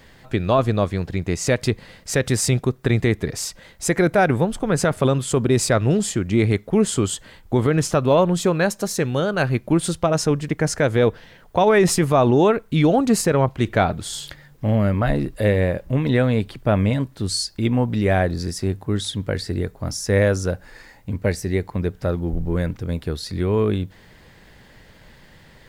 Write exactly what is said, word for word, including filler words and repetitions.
nove nove um três sete, sete cinco três três. Secretário, vamos começar falando sobre esse anúncio de recursos. O governo estadual anunciou nesta semana recursos para a saúde de Cascavel. Qual é esse valor e onde serão aplicados? Bom, é mais é, um milhão em equipamentos imobiliários. Esse recurso em parceria com a SESA, em parceria com o deputado Gugu Bueno também, que auxiliou, e